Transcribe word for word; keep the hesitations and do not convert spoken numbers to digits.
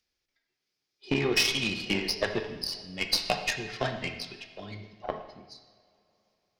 He or she hears evidence and makes factual findings which bind the parties.